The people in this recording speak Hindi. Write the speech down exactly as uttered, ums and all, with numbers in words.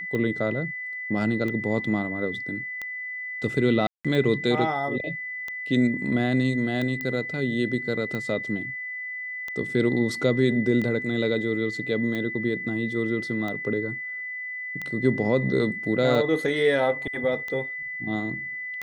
को निकाला, बाहर निकाल के बहुत मार मारा उस दिन। तो फिर वो लास्ट में रोते रोते हाँ। बोला कि मैं नहीं मैं नहीं कर रहा था, ये भी कर रहा था साथ में। तो फिर उसका भी दिल धड़कने लगा जोर जोर से कि अब मेरे को भी इतना ही जोर जोर से मार पड़ेगा, क्योंकि बहुत पूरा। हाँ वो तो सही है आपकी बात तो। हाँ,